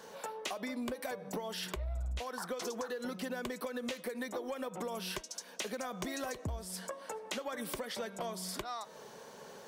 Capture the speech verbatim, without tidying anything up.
I be make I brush. All these girls the way they looking at me, gonna make a nigga wanna blush. They gonna be like us. Nobody fresh like us. Nah.